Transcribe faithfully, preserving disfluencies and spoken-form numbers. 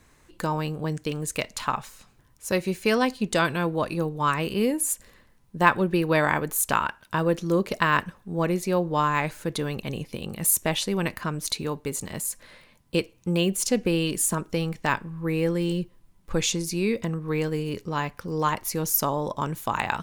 going when things get tough. So if you feel like you don't know what your why is, that would be where I would start. I would look at what is your why for doing anything, especially when it comes to your business. It needs to be something that really pushes you and really like lights your soul on fire.